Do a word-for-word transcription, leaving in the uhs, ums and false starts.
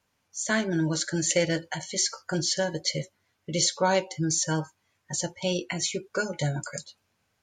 Simon was considered a fiscal conservative who described himself as a pay-as-you-go Democrat.